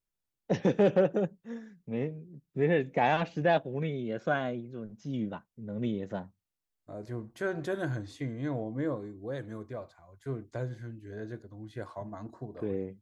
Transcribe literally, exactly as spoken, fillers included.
没没事，赶上时代红利也算一种机遇吧，能力也算。啊，就真真的很幸运，因为我没有，我也没有调查，我就单纯觉得这个东西好像蛮酷的，会。对